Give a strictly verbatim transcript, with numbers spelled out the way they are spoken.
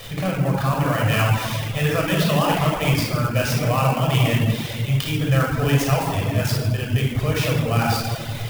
It's becoming more common right now. And as I mentioned, a lot of companies are investing a lot of money in, in keeping their employees healthy. And that's been a big push over the last